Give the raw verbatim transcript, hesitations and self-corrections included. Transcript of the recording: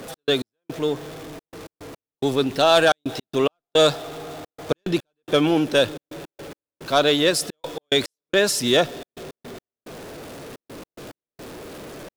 de exemplu, cuvântarea intitulată Predica de pe munte, care este o expresie